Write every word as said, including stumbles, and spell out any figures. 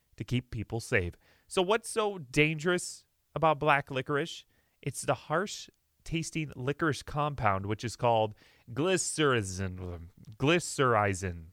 to keep people safe. So what's so dangerous about black licorice? It's the harsh-tasting licorice compound, which is called glycyrrhizin. Glycyrrhizin.